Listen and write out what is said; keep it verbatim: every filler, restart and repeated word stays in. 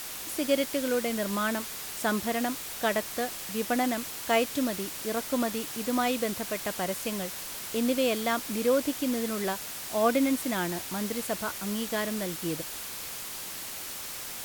സിഗരറ്റുകളുടെ നിർമ്മാണം, സംഭരണം, കടത്ത്, വിപണനം, കയറ്റുമതി, ഇറക്കുമതി, ഇതുമായി ബന്ധപ്പെട്ട പരസ്യങ്ങൾ എന്നിവയെല്ലാം നിരോധിക്കുന്നതിനുള്ള ഓർഡിനൻസിനാണ് മന്ത്രിസഭ അംഗീകാരം നൽകിയത്.